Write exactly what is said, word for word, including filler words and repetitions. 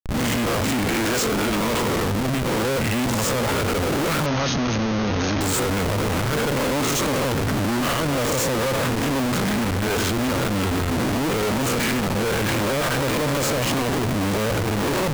ونحن معاش مجنونين حتى ما نوصلش عندنا تصورات جميع المنفتحين الحوار احنا كنا ساعة شنو